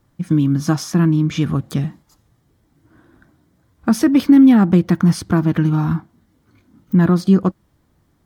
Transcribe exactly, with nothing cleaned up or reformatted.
v mým zasraným životě. Asi bych neměla být tak nespravedlivá. Na rozdíl od